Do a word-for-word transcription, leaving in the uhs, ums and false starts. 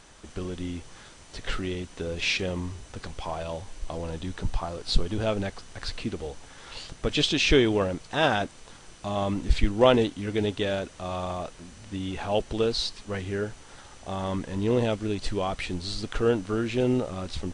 ability to create the shim, the compile, uh, when I do compile it. So I do have an ex executable. But just to show you where I'm at, um, if you run it, you're going to get uh, the help list right here. Um, and you only have really two options. This is the current version. Uh, it's from